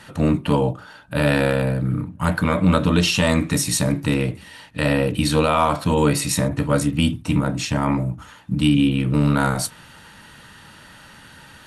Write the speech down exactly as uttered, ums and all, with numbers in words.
appunto ehm, anche una- un adolescente si sente eh, isolato e si sente quasi vittima, diciamo, di una